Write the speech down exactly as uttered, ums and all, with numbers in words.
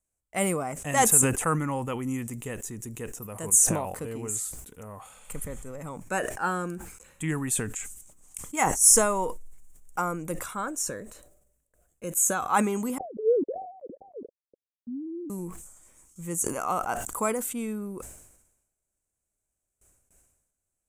Anyway, and that's, to the terminal that we needed to get to to get to the that's hotel. Small cookies it was oh. compared to the way home. But um, do your research. Yeah. So, um, the concert itself. I mean, we had to visit uh, quite a few